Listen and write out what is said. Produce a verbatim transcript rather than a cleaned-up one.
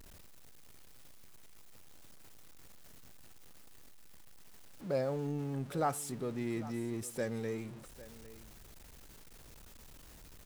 Beh, è un classico di, di Stanley.